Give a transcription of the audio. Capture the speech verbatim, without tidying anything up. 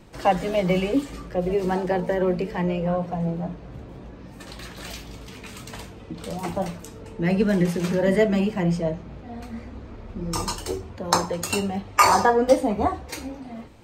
खाती मैं डेली, कभी कभी मन करता है रोटी खाने का, वो खाने का। तो यहाँ पर मैगी बन रही है, रजा मैगी खा रही शायद। तो देखती हूँ मैं, आटा गूंदे से क्या